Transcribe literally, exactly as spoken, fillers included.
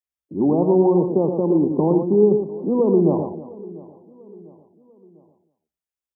You ever want to share some of your stories here? You let me know.